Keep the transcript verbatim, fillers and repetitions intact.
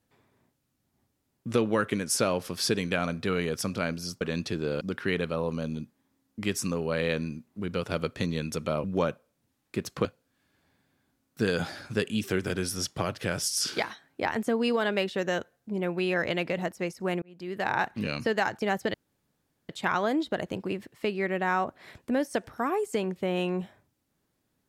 the work in itself of sitting down and doing it sometimes is put into the, the creative element and gets in the way, and we both have opinions about what gets put the the ether that is this podcast. Yeah. Yeah. And so we want to make sure that, you know, we are in a good headspace when we do that. Yeah. So that's, you know, that's been a challenge, but I think we've figured it out. The most surprising thing